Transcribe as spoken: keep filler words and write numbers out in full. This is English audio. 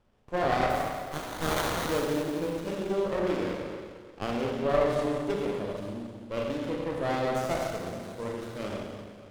But he was in continual arrear, and it was with difficulty that he could provide sustenance for his family.